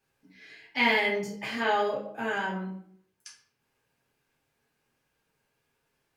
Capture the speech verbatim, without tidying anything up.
And how, um